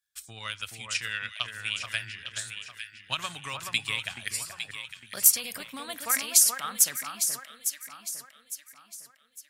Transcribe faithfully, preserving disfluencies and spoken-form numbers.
for the future of the Avengers. One of them will grow up to be gay guys. Let's take a quick moment for a sponsor.